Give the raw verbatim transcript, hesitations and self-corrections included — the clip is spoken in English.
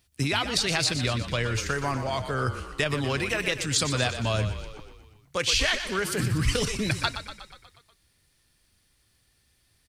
He obviously has some young players, Trayvon Walker, Devin Lloyd. He got to get through some of that mud. But Shaq Griffin really not